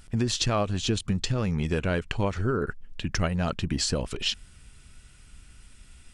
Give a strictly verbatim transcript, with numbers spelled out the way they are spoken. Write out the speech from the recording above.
And this child has just been telling me that I have taught her to try not to be selfish.